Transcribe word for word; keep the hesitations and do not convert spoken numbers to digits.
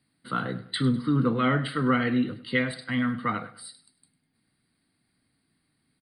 to include a large variety of cast iron products.